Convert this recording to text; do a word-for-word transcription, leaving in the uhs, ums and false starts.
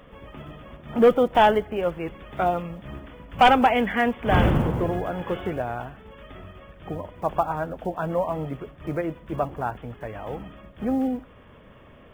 the totality of it, um, para ma-enhance lang. Tuturuan ko sila kung papaano, kung ano ang iba-ibang klaseng sayaw. Yung